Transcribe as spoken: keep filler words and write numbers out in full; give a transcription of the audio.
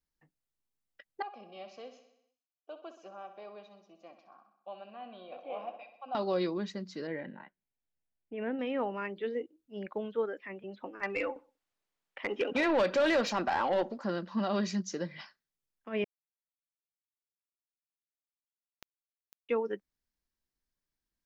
那肯定谁都不喜欢被卫生局检查。我们那里我还没碰到过有卫生局的人来。你们没有吗？你就是你工作的餐厅从来没有看见过？因为我周六上班，我不可能碰到卫生局的人。哦也。丢的。